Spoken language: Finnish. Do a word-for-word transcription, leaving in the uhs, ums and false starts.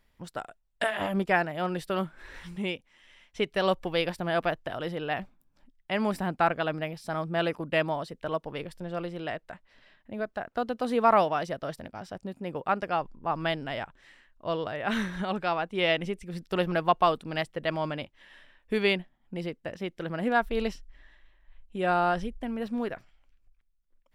musta äh, mikään ei onnistunut. Niin sitten loppuviikosta meidän opettaja oli silleen, en muista hän tarkalleen mitenkin sanoi, mutta meillä oli joku demo sitten loppuviikosta, niin se oli silleen, että, niin kuin, että te olette tosi varovaisia toisten kanssa, että nyt niin kuin, antakaa vaan mennä ja olla ja olkaa vaan, että jee. Niin sitten kun sit tuli semmoinen vapautuminen ja sitten demo meni hyvin, niin sitten siitä tuli semmoinen hyvä fiilis. Ja sitten mitäs muita?